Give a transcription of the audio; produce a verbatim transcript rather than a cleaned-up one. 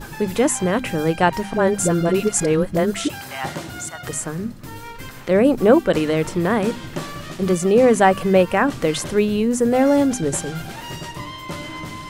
We've just naturally got to find somebody to stay with them, Dad, said the son. There ain't nobody there tonight, and as near as I can make out, there's three ewes and their lambs missing.